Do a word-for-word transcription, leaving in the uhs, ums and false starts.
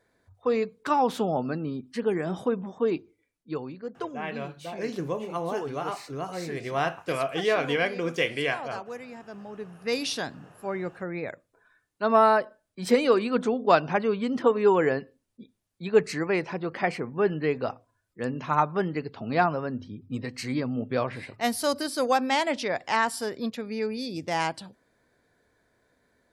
會告訴我們你這個人會不會有一個動力去去做一個事情。你話ตัวไอ้เหี้ยแบบนี้แม่งดูเจ๋งดีอ่ะ Whether you have a motivation for your career。那麼以前有一個主管，他就 interview 個人一個職位，他就開始問這個人，他問這個同樣的問題：你的職業目標是什麼？ And so this is one manager asked an interviewee that